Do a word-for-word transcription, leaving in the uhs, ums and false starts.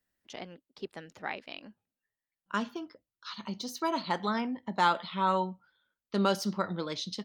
and keep them thriving? I think I just read a headline about how the most important relationship